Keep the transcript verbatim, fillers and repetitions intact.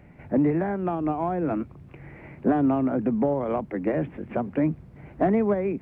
And he landed on the island, landed on the boil up, I guess, or something. Anyway,